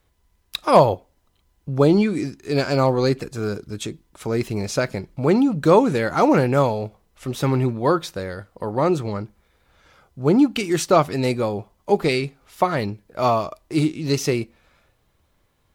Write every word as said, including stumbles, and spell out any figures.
Oh, when you, and I'll relate that to the, the Chick-fil-A thing in a second. When you go there, I want to know from someone who works there or runs one, when you get your stuff and they go, okay, fine. Uh, they say,